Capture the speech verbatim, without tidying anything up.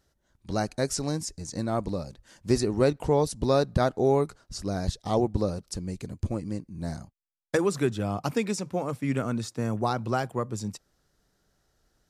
Black excellence is in our blood. Visit redcrossblood.org slash our blood to make an appointment now. Hey, what's good, y'all? I think it's important for you to understand why black representation